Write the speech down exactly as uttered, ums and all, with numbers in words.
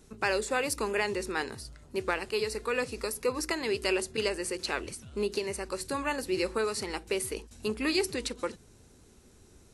para usuarios con grandes manos, ni para aquellos ecológicos que buscan evitar las pilas desechables, ni quienes acostumbran los videojuegos en la P C. Incluye estuche portátil